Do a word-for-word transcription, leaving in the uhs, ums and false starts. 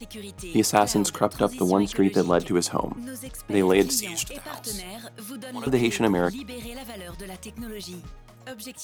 The assassins crept up the one street that led to his home. They laid siege to the house. One of the Haitian Americans